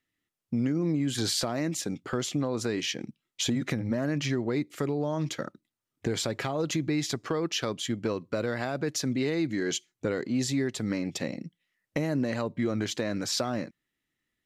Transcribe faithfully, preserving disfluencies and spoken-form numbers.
Noom uses science and personalization so you can manage your weight for the long term. Their psychology-based approach helps you build better habits and behaviors that are easier to maintain. And they help you understand the science.